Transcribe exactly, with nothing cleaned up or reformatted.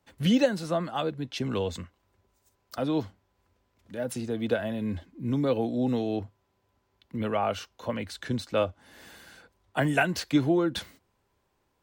Wieder in Zusammenarbeit mit Jim Lawson. Also, der hat sich da wieder einen Numero Uno Mirage Comics Künstler an Land geholt.